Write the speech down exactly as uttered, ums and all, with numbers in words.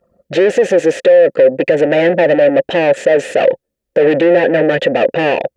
Jesus is historical because a man by the name of Paul says so, though we do not know much about Paul.